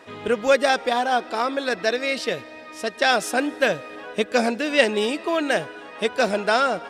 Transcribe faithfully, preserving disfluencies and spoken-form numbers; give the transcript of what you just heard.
प्रभुअ जा प्यारा कामिल दरवेश सच्चा संत हिक हंध वेहनी कोन, हिक हंदा